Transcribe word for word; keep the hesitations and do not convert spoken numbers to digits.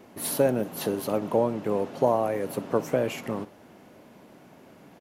Sentences I'm going to apply as a professional.